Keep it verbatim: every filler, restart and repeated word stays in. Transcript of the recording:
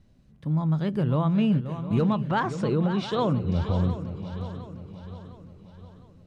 תומר אמר, רגע, לא אמין, יום הבאס, היום הראשון. נכון.